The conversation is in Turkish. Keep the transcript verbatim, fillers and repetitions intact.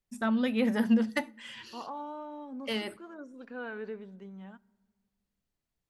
İstanbul'a geri döndüm. Aa, nasıl bu Evet. kadar hızlı karar verebildin ya?